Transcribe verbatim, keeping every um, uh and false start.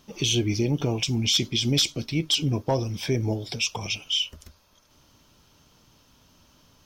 És evident que els municipis més petits no poden fer moltes coses.